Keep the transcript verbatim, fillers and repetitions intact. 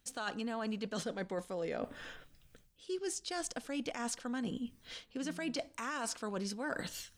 thought, you know, I need to build up my portfolio. He was just afraid to ask for money. He was afraid to ask for what he's worth.